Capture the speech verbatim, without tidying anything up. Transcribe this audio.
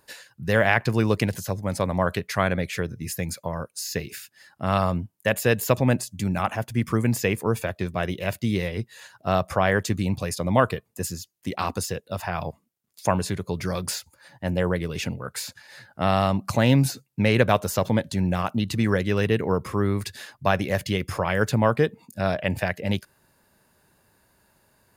they're actively looking at the supplements on the market, trying to make sure that these things are safe. Um, that said, supplements do not have to be proven safe or effective by the F D A uh, prior to being placed on the market. This is the opposite of how pharmaceutical drugs and their regulation works. Um, claims made about the supplement do not need to be regulated or approved by the F D A prior to market. Uh, in fact, any